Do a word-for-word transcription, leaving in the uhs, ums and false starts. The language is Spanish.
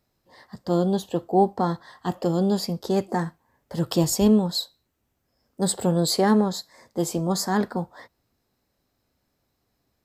A todos nos preocupa, a todos nos inquieta, pero ¿qué hacemos? Nos pronunciamos, decimos algo.